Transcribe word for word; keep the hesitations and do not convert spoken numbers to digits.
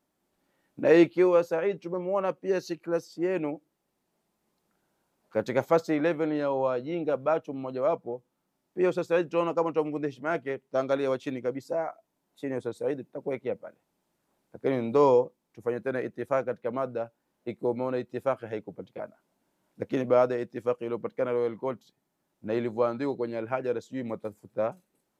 Na ikiwa Said tumemwona pia si klasi yenu katika first eleven ya wajinga bacho mmoja wapo, pia Ustaz Said tunaona kama tutamvunja heshima yake, tutaangalia wa chini kabisa, chini ya Ustaz Said tutakuwekea pale. Lakini ndo tufanye tena itifaki katika mada ikiwa umeona itifaki haikupatikana. Lakini baada ya itifaki iliyopatikana Royal Court na ilivyoandikwa kwenye Al-Hajar sijui mtafuta